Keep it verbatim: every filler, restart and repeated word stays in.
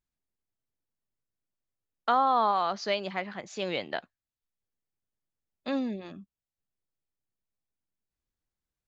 哦，所以你还是很幸运的。嗯